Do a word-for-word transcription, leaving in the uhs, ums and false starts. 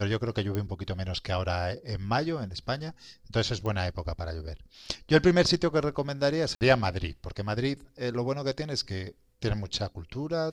pero yo creo que llueve un poquito menos que ahora en mayo en España, entonces es buena época para llover. Yo el primer sitio que recomendaría sería Madrid, porque Madrid eh, lo bueno que tiene es que tiene mucha cultura,